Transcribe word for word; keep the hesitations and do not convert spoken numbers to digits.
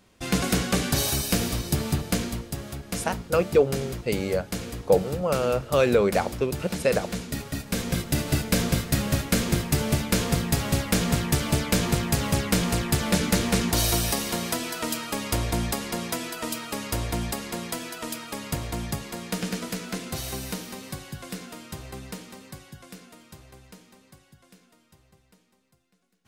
Sách nói chung thì cũng uh, hơi lười đọc, tôi thích sẽ đọc.